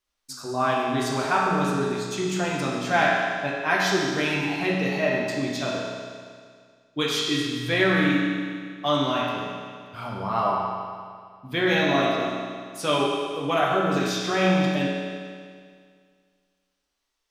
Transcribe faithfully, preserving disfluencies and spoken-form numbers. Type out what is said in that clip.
colliding. So what happened was there were these two trains on the track that actually ran head to head into each other, which is very unlikely. Oh, wow. Very unlikely. So what I heard was a strange and